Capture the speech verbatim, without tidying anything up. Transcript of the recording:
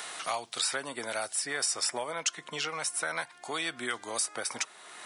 autor srednje generacije sa slovenačke književne scene, koji je bio gost pesničkog